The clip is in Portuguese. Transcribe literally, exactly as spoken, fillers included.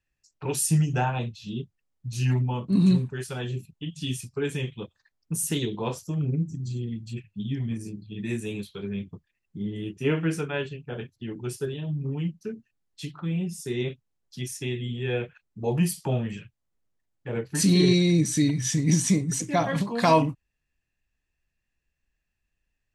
proximidade de uma de um Uhum. personagem fictício. Por exemplo, não sei, eu gosto muito de, de filmes e de desenhos, por exemplo. E tem um personagem, cara, que eu gostaria muito de conhecer, que seria Bob Esponja. Cara, por quê? Sim, sim, sim, sim, sim. Porque Calma, marcou calma.